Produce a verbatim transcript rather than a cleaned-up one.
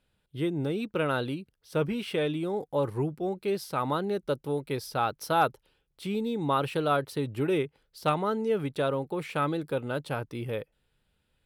ये नई प्रणाली सभी शैलियों और रूपों के सामान्य तत्वों के साथ साथ चीनी मार्शल आर्ट से जुड़े सामान्य विचारों को शामिल करना चाहती है।